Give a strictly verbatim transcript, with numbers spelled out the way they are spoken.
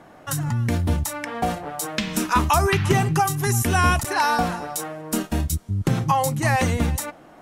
A hurricane come for slaughter. Oh yeah.